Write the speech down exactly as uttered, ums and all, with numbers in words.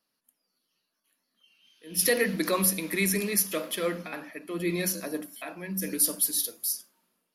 Instead it becomes increasingly structured and heterogeneous as it fragments into subsystems.